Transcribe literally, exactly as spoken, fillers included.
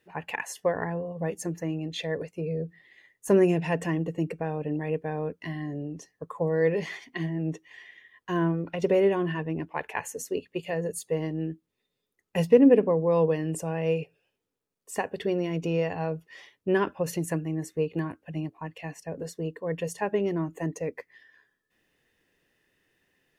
podcast where I will write something and share it with you, something I've had time to think about and write about and record. And um, I debated on having a podcast this week because it's been it's been a bit of a whirlwind. So I sat between the idea of not posting something this week, not putting a podcast out this week, or just having an authentic